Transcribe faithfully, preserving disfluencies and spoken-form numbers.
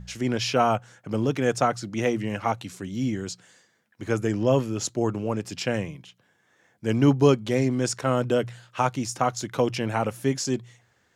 Shavina Shah have been looking at toxic behavior in hockey for years because they love the sport and want it to change. Their new book, Game Misconduct, Hockey's Toxic Culture and How to Fix It,